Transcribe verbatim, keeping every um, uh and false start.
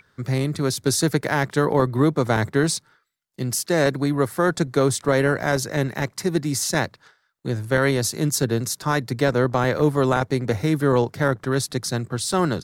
campaign to a specific actor or group of actors. Instead, we refer to Ghostwriter as an activity set, with various incidents tied together by overlapping behavioral characteristics and personas.